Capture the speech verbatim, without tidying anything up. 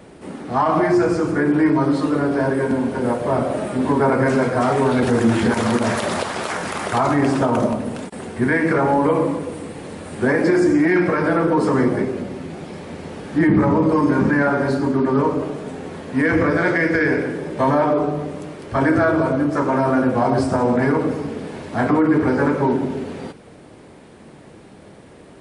Officers friendly మధుసూదనాచార్యగానే ఉంటే తప్ప ఇంకొక రకంగా కాదు అనే విషయాన్ని కూడా హామీ ఇస్తా ఉన్నాం. ఇదే క్రమంలో దయచేసి ఏ ప్రజల కోసమైతే ఈ ప్రభుత్వం నిర్ణయాలు తీసుకుంటున్నదో, ఏ ప్రజలకైతే ఫలాలు ఫలితాలు అందించబడాలని భావిస్తా ఉన్నాయో అటువంటి ప్రజలకు